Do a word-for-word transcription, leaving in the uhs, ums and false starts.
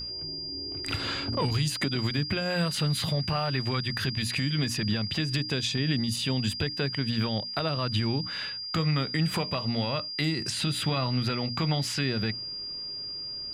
Au risque de vous déplaire, ce ne seront pas les voix du crépuscule, mais c'est bien Pièces détachées, l'émission du spectacle vivant à la radio, comme une fois par mois. Et ce soir, nous allons commencer avec